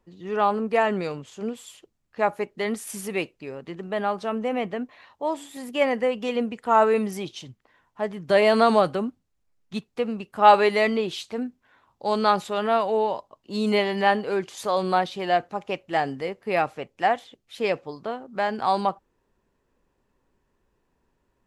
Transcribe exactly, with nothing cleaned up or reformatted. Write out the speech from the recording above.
Zühre Hanım gelmiyor musunuz? Kıyafetleriniz sizi bekliyor. Dedim ben alacağım demedim. Olsun siz gene de gelin bir kahvemizi için. Hadi dayanamadım. Gittim bir kahvelerini içtim. Ondan sonra o iğnelenen, ölçüsü alınan şeyler paketlendi. Kıyafetler şey yapıldı. Ben almak